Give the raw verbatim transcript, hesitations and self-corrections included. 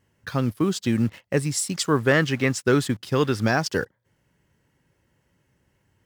kung fu student as he seeks revenge against those who killed his master.